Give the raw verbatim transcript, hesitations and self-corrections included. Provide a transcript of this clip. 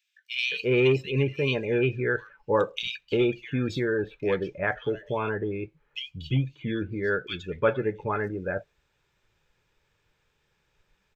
A, anything in A here, or A Q here is for the actual quantity. B Q here is the budgeted quantity. That's